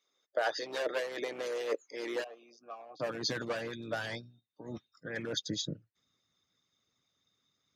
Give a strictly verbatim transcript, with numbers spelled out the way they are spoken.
Passenger rail in a area is now serviced by Lyngby Railway Station.